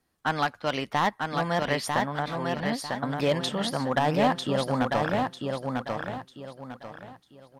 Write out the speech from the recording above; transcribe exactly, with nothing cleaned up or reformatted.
En l'actualitat, només resten unes ruïnes amb llenços de muralla i alguna torre.